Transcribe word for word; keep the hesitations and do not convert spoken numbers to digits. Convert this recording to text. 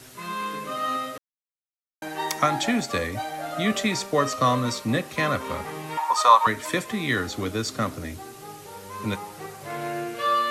On Tuesday, U T sports columnist Nick Canepa will celebrate fifty years with this company. In the